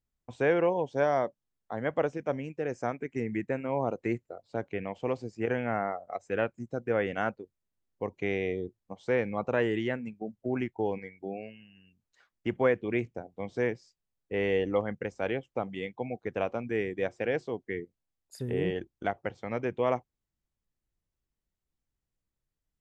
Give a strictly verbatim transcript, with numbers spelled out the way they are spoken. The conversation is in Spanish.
No sé, bro, o sea, a mí me parece también interesante que inviten nuevos artistas, o sea, que no solo se cierren a, a ser artistas de vallenato, porque, no sé, no atraerían ningún público, ningún tipo de turista. Entonces, eh, los empresarios también como que tratan de, de hacer eso, que Sí. eh, las personas de todas las